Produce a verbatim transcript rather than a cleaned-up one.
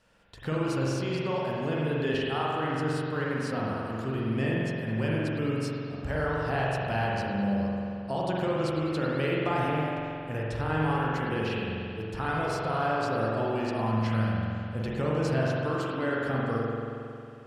Tecovas has seasonal and limited edition offerings this spring and summer, including men's and women's boots, apparel, hats, bags, and more. All Tecovas boots are made by hand in a time-honored tradition, with timeless styles that are always on trend. And Tecovas has first wear comfort